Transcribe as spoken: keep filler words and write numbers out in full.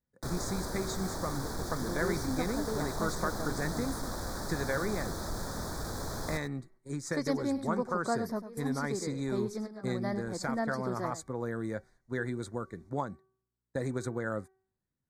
He sees patients from, from the very beginning, when they first start presenting, to the very end. And he said there was one person in an I C U in the South Carolina hospital area where he was working. One that he was aware of.